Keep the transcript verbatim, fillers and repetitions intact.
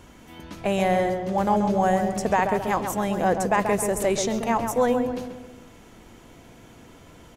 and one-on-one tobacco counseling, uh, tobacco cessation counseling.